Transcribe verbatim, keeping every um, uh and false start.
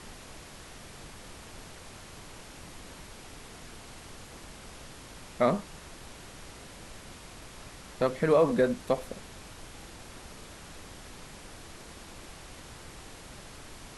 اه. طب حلو قوي بجد، تحفة.